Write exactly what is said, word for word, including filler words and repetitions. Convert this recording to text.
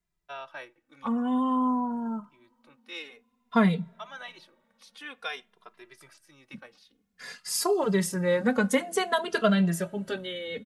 あ、はい、海あってあ、いうので、はい。あんまないでしょ。地中海とかって別に普通にでかいし。そうですね。なんか全然波とかないんですよ、本当に。